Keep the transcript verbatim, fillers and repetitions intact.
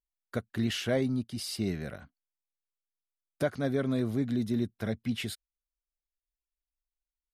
как лишайники севера. Так, наверное, выглядели тропические